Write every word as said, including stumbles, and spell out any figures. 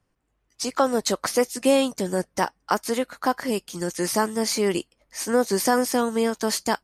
事故の直接原因となった圧力隔壁のずさんな修理、そのずさんさを見落とした